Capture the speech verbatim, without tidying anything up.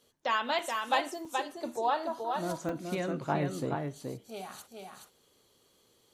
Damals, damals wann sind, wann sind geboren? geboren? neunzehnhundertvierunddreißig. Ja, ja.